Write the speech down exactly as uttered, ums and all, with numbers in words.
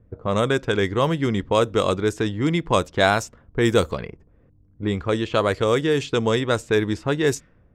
کانال تلگرام یونیپاد به آدرس یونیپادکست پیدا کنید. لینک های شبکه های اجتماعی و سرویس های